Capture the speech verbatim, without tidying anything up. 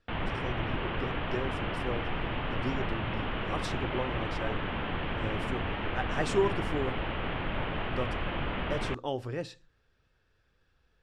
degene die op dat deel van het veld de dingen doen die hartstikke belangrijk zijn. Uh, voor, hij, hij zorgt ervoor dat Edson Alvarez